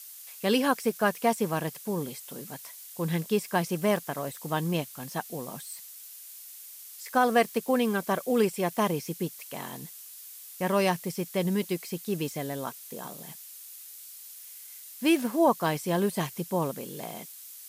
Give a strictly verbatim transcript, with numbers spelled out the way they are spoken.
ja lihaksikkaat käsivarret pullistuivat, kun hän kiskaisi verta roiskuvan miekkansa ulos. Skalvertti kuningatar ulisi ja tärisi pitkään, ja rojahti sitten mytyksi kiviselle lattialle. Viv huokaisi ja lysähti polvilleen.